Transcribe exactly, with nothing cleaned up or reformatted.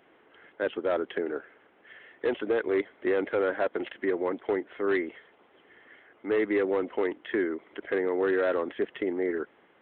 That's without a tuner. Incidentally, the antenna happens to be a one point three, maybe a one point two, depending on where you're at on fifteen meter.